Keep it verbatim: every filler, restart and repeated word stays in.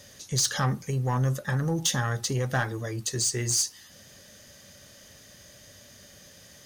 is currently one of Animal Charity Evaluators'